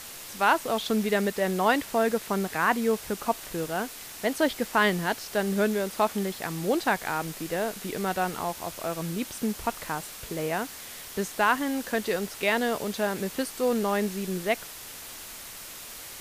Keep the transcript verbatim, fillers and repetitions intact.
Das war's auch schon wieder mit der neuen Folge von Radio für Kopfhörer. Wenn es euch gefallen hat, dann hören wir uns hoffentlich am Montagabend wieder, wie immer dann auch auf eurem liebsten Podcast-Player. Bis dahin könnt ihr uns gerne unter Mephisto neun sieben sechs